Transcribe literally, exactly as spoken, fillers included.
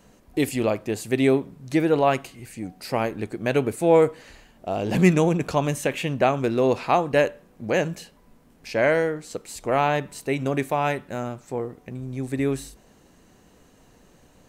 If you like this video, give it a like. If you tried liquid metal before, uh, let me know in the comment section down below how that went. Share, subscribe, stay notified uh, for any new videos.